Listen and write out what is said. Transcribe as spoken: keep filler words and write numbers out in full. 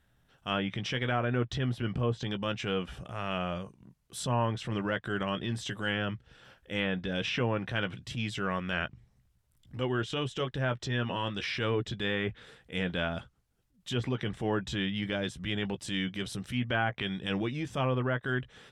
Uh, you can check it out. I know Tim's been posting a bunch of uh, songs from the record on Instagram and uh, showing kind of a teaser on that. But we're so stoked to have Tim on the show today, and uh, just looking forward to you guys being able to give some feedback and, and what you thought of the record.